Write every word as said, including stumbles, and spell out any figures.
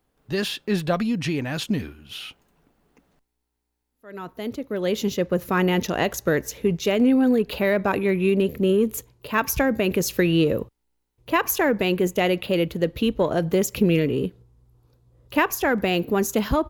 This is W G N S News. For an authentic relationship with financial experts who genuinely care about your unique needs, Capstar Bank is for you. Capstar Bank is dedicated to the people of this community. Capstar Bank wants to help